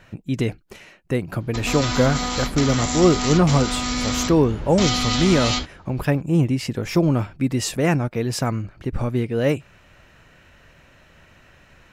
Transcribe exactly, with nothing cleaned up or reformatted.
i det. Den kombination gør, at jeg føler mig både underholdt, forstået og informeret omkring en af de situationer, vi desværre nok alle sammen bliver påvirket af.